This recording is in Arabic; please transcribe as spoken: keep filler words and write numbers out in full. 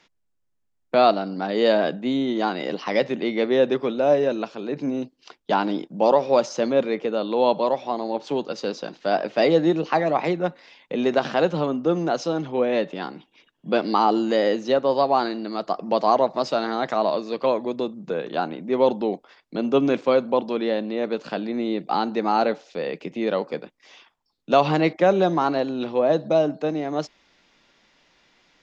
فعلا، ما هي دي يعني الحاجات الإيجابية دي كلها هي اللي خلتني يعني بروح واستمر كده، اللي هو بروح وأنا مبسوط أساسا. ف... فهي دي الحاجة الوحيدة اللي دخلتها من ضمن أساسا هوايات يعني. ب... مع الزيادة طبعا إن ما ت- بتعرف مثلا هناك على أصدقاء جدد، يعني دي برضو من ضمن الفوائد برضو ليها، إن هي بتخليني يبقى عندي معارف كتيرة وكده. لو هنتكلم عن الهوايات بقى التانية مثلا،